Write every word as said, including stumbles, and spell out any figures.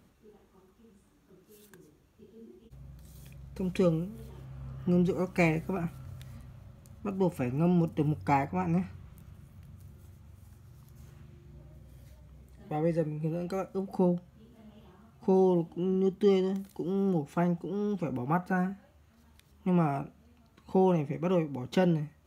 Thông thường ngâm rượu ắc kè các bạn bắt buộc phải ngâm một được một cái các bạn nhé. Và bây giờ mình hướng dẫn các bạn ướp khô. Khô cũng như tươi thôi, cũng một phanh cũng phải bỏ mắt ra. Nhưng mà khô này phải bắt đầu bỏ chân này.